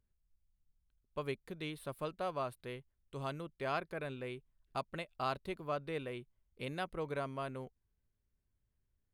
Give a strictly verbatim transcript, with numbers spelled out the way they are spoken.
ਭਵਿੱਖ ਦੀ ਸਫ਼ਲਤਾ ਵਾਸਤੇ ਤੁਹਾਨੂੰ ਤਿਆਰ ਕਰਨ ਲਈ ਆਪਣੇ ਆਰਥਿਕ ਵਾਧੇ ਲਈ ਇਨ੍ਹਾਂ ਪ੍ਰੋਗਰਾਮਾਂ ਨੂੰ